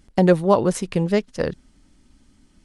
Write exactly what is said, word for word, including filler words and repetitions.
And of what was he convicted?